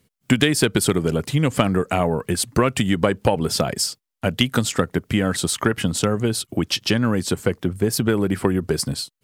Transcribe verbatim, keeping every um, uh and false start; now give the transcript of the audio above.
Today's episode of the Latino Founder Hour is brought to you by Publicize, a deconstructed P R subscription service which generates effective visibility for your business.